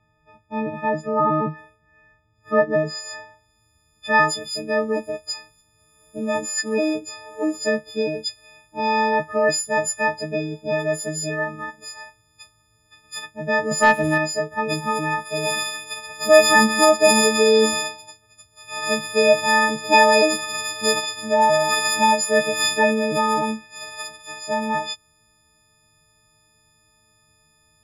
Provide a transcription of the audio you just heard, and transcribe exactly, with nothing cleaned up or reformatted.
and it has long, fruitless, trousers to go with it, and then sweet, and so cute, and of course that's got to be, yeah, that's a zero month. I bet with all the nice of coming home happy, which I'm hoping to be, with Vietnam Kelly, with the nice look extremely long, so much.